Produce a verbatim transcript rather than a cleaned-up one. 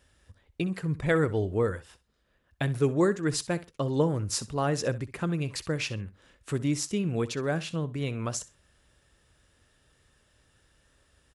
incomparable worth, and the word respect alone supplies a becoming expression for the esteem which a rational being must